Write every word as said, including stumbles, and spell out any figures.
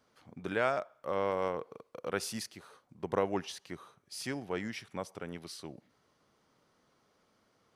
для э, российских добровольческих сил, воюющих на стороне ВСУ.